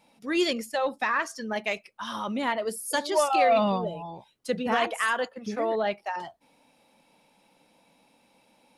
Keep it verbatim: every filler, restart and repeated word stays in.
breathing so fast and like I oh man, it was such a Whoa. scary feeling to be That's like out of control scary. like that.